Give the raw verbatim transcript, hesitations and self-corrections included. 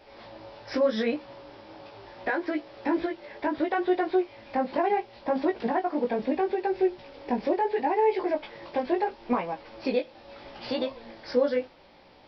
Служи. Танцуй, танцуй, танцуй, танцуй, танцуй. Танцуй, давай, давай, танцуй, давай по кругу, танцуй, танцуй, танцуй. Танцуй, танцуй, давай, давай еще кружок. Танцуй, танцуй. Майва. Сидеть, сидеть, служи.